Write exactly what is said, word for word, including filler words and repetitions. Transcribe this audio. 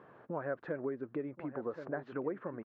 Well, I have ten ways of getting people to snatch it away from me.